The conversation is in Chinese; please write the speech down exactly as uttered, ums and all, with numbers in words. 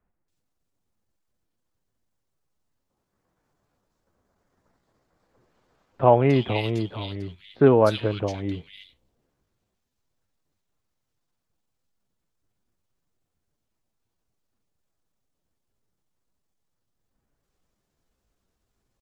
同意，同意，同意，这完全同意。